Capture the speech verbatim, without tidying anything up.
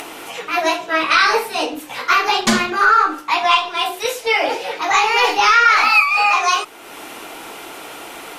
I like my Allisons. I like my mom. I like my sisters. I like my dad. I like...